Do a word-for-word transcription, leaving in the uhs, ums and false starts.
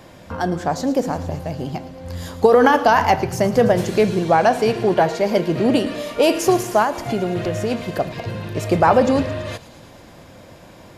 अनुशासन के साथ रह रही हैं। कोरोना का एपिक सेंटर बन चुके भीलवाड़ा से कोटा शहर की दूरी एक सौ सात किलोमीटर से भी कम है। इसके बावजूद